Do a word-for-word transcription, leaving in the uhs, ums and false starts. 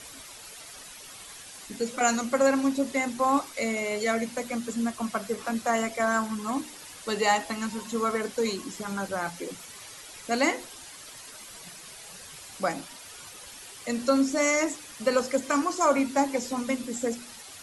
Entonces, para no perder mucho tiempo, eh, ya ahorita que empiecen a compartir pantalla cada uno, pues ya tengan su archivo abierto y, y sea más rápido. ¿Sale? Bueno, entonces, de los que estamos ahorita, que son veintiséis